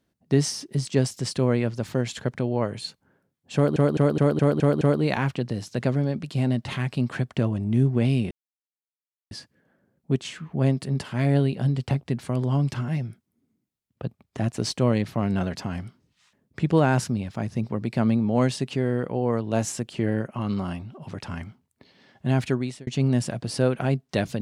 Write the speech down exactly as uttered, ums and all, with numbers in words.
This is just the story of the first crypto wars. Shortly, shortly, shortly, shortly, shortly, shortly after this, the government began attacking crypto in new ways, which went entirely undetected for a long time. But that's a story for another time. People ask me if I think we're becoming more secure or less secure online over time. And after researching this episode, I definitely